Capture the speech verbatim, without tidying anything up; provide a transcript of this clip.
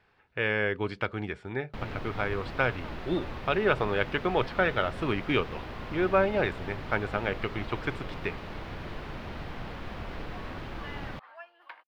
えーご自宅にですね、まあ宅配をしたり、おうあるいはその薬局も近いからすぐ行くよという場合にはですね、患者さんが薬局に直接来て、